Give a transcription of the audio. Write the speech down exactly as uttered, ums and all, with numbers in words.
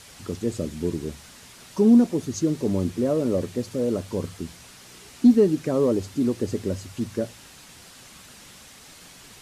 de Salzburgo, con una posición como empleado en la orquesta de la corte y dedicado al estilo que se clasifica